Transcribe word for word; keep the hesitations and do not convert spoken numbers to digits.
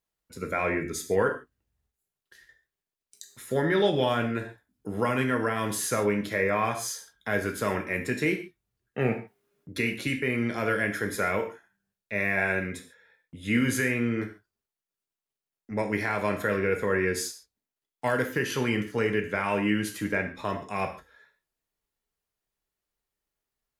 to the value of the sport. Formula One running around sowing chaos as its own entity, mm. gatekeeping other entrants out, and using what we have on Fairly Good Authority as artificially inflated values to then pump up